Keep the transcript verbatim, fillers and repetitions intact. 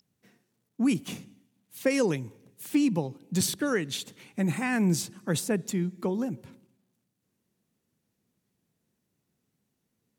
weak, failing, feeble, discouraged, and hands are said to go limp.